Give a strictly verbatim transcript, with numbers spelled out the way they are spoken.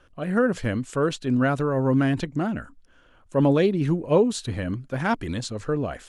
I heard of him first in rather a romantic manner, from a lady who owes to him the happiness of her life.